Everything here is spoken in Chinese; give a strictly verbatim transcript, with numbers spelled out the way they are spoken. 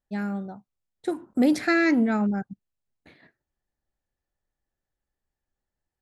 一样的，就没差，你知道吗？